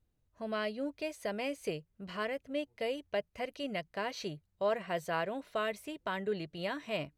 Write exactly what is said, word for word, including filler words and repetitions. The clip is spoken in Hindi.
हुमायूँ के समय से भारत में कई पत्थर की नक्काशी और हज़ारों फ़ारसी पांडुलिपियाँ हैं।